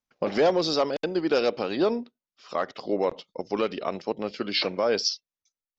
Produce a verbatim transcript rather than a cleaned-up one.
Und wer muss es am Ende wieder reparieren?, fragt Robert, obwohl er die Antwort natürlich schon weiß.